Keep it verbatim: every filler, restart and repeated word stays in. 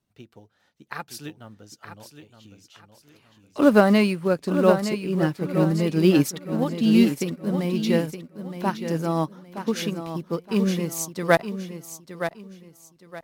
people. The absolute numbers are not huge. Oliver, I know you've worked a lot in Africa and the Middle East. What do you think the major factors are pushing people in this direction?